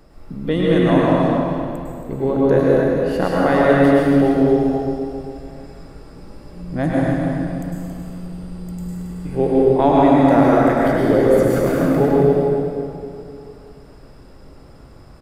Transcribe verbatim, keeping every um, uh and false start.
bem menor. Eu vou até chapar ele aqui um pouco, né? Vou aumentar aqui o S um pouco.